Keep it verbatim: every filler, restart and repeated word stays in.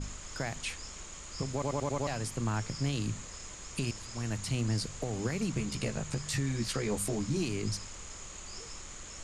scratch. But what, what, what, what does the market need is when a team has already been together for two, three or four years,